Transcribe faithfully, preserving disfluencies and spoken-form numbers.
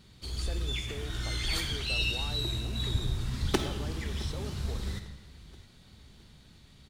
setting the stage by telling you about why we believe that writing is so important